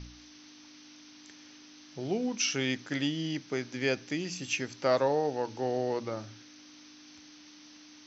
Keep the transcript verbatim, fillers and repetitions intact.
лучшие клипы две тысячи второго года